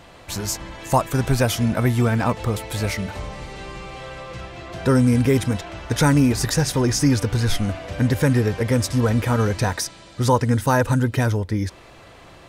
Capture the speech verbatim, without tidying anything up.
fought for the possession of a U N outpost position. During the engagement, the Chinese successfully seized the position and defended it against U N counterattacks, resulting in five hundred casualties.